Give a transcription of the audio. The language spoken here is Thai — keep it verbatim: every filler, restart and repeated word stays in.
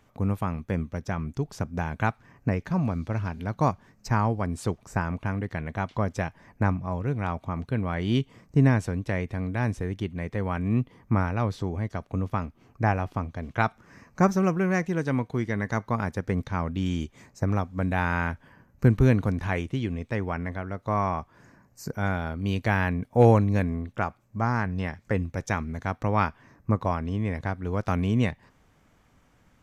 คุณผู้ฟังเป็นประจำทุกสัปดาห์ครับในค่ำวันพฤหัสแล้วก็เช้าวันศุกร์สามครั้งด้วยกันนะครับก็จะนำเอาเรื่องราวความเคลื่อนไหวที่น่าสนใจทางด้านเศรษฐกิจในไต้หวันมาเล่าสู่ให้กับคุณผู้ฟังได้รับฟังกันครับครับสำหรับเรื่องแรกที่เราจะมาคุยกันนะครับก็อาจจะเป็นข่าวดีสำหรับบรรดาเพื่อนๆคนไทยที่อยู่ในไต้หวันนะครับแล้วก็มีการโอนเงินกลับบ้านเนี่ยเป็นประจำนะครับเพราะว่าเมื่อก่อนนี้เนี่ยนะครับหรือว่าตอนนี้เนี่ย